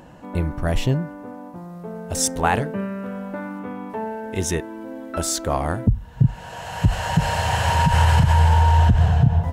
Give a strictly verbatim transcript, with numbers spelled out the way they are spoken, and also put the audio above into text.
Impression? A splatter? Is it a scar?